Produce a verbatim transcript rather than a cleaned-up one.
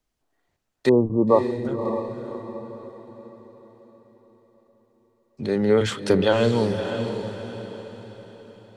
P S G bas. deux mille, ouais, je crois que t'as bien raison.